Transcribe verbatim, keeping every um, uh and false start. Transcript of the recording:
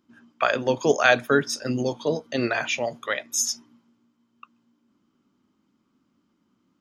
by local adverts and local and national grants.